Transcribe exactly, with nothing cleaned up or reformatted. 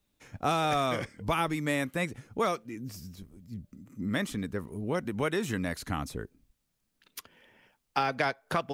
Uh, Bobby, man, thanks. Well, you mentioned it there. What what is your next concert? I've got a couple